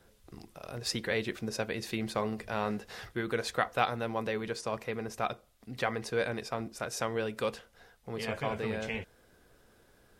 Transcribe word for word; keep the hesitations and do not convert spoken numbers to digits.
a Secret Agent from the seventies theme song, and we were going to scrap that, and then one day we just all came in and started jamming to it, and it sound, started to sound really good when we yeah, took all the... Uh,